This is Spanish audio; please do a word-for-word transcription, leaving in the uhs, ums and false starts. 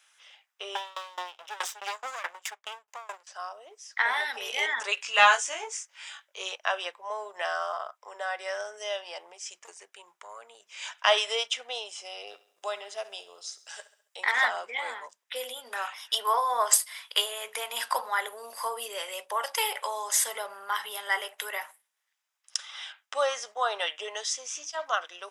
Eh, yo solía jugar mucho ping-pong, ¿sabes? Como Ah, que mira. entre clases eh, había como una, un área donde habían mesitas de ping-pong y ahí de hecho me hice buenos amigos en Ah, cada mira, juego. qué lindo. ¿Y vos eh, tenés como algún hobby de deporte o solo más bien la lectura? Pues bueno, yo no sé si llamarlo